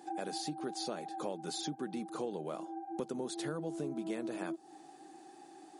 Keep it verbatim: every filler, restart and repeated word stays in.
at a secret site called the Super Deep Kola Well. But the most terrible thing began to happen.